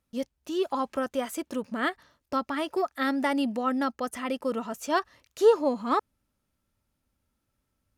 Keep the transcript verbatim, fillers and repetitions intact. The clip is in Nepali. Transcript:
यति अप्रत्याशित रूपमा तपाईँको आम्दानी बढ्न पछाडिको रहस्य के हो हँ?